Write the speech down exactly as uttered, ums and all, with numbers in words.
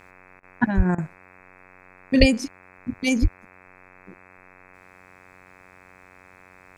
Ha. Müneccim müneccim